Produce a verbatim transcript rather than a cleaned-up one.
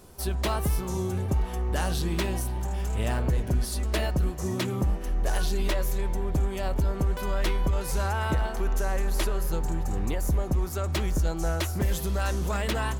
Поцелуй, даже если я найду себе другую, даже если буду я тонуть в твоих глазах. Я пытаюсь все забыть, но не смогу забыть о нас. Между нами война,